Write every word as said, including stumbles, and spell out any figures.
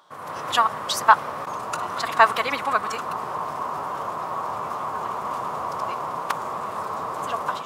Genre, je sais pas. J'arrive pas à vous caler, mais du coup on va goûter. Attendez. C'est genre archi.